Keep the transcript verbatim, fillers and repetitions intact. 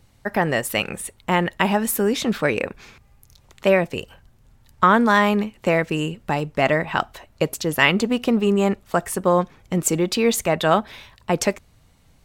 work on those things. And I have a solution for you. Therapy. Online therapy by BetterHelp. It's designed to be convenient, flexible, and suited to your schedule. I took